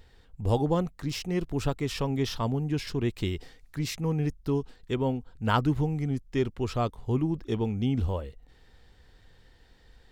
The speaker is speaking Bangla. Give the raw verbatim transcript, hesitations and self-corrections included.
ভগবান কৃষ্ণের পোশাকের সঙ্গে সামঞ্জস্য রেখে কৃষ্ণ নৃত্য এবং নাদুভঙ্গি নৃত্যের পোশাক হলুদ এবং নীল হয়।